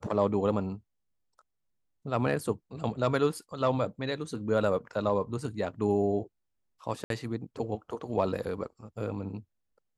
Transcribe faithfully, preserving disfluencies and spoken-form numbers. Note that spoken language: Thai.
พอเราดูแล้วมันเราไม่ได้สุขเราเราไม่รู้สึกเราแบบไม่ได้รู้สึกเบื่อเราแบบแต่เราแบบรู้สึกอยากดูเขาใช้ชีวิตทุกทุกทุกวันเลยเออแบบเออมัน